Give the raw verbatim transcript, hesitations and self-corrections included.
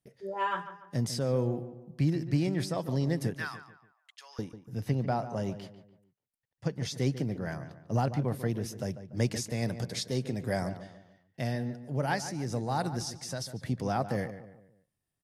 Yeah. And so be be in yourself and lean into it. Now, totally. The thing about like putting your stake in the ground. A lot of people are afraid to like make a stand and put their stake in the ground. And what I see is a lot of the successful people out there,